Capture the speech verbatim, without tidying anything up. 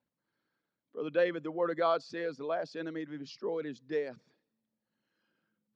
Brother David, the Word of God says the last enemy to be destroyed is death.